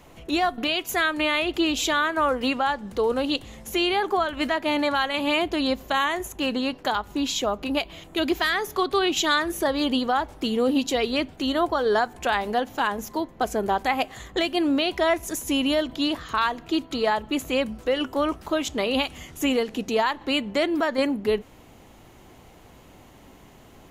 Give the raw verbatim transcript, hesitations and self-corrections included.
ये अपडेट सामने आई कि ईशान और रीवा दोनों ही सीरियल को अलविदा कहने वाले हैं, तो ये फैंस के लिए काफी शॉकिंग है, क्योंकि फैंस को तो ईशान, सभी, रीवा तीनों ही चाहिए। तीनों को लव ट्रायंगल फैंस को पसंद आता है, लेकिन मेकर्स सीरियल की हाल की टीआरपी से बिल्कुल खुश नहीं है। सीरियल की टीआरपी दिन ब दिन गिर